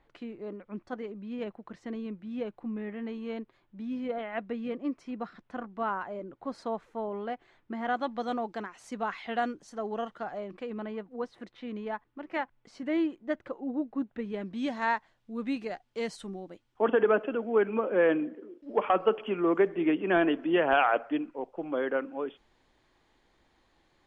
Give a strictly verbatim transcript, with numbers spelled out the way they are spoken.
kii cuntada biyaha ay ku karsanayeen biyaha ay ku meeranayeen biyaha ay cabayeen intiiba khatar baa ku soo foole meherado badan oo ganacsi baa xiran sida wararka ka imanaya West Virginia marka siday dadka ugu gudbayaan biyaha webiga ee sumoobay horta dhibaatada ugu weyn waxa dadkii looga digay inaanay biyaha cabin oo ku meeran oo